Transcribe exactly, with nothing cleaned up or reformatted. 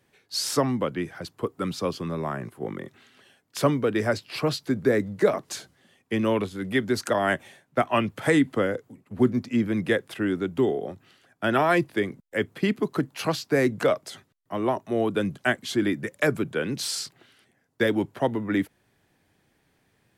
Somebody has put themselves on the line for me. Somebody has trusted their gut in order to give this guy that on paper wouldn't even get through the door. And I think if people could trust their gut a lot more than actually the evidence, they would probably